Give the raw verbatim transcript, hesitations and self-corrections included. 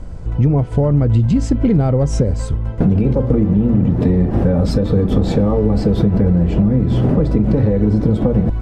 de uma forma de disciplinar o acesso. Ninguém está proibindo de ter é, acesso à rede social ou acesso à internet, não é isso. Mas tem que ter regras e transparência.